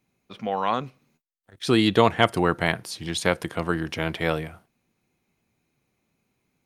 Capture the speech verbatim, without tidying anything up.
This moron. Actually, you don't have to wear pants. You just have to cover your genitalia.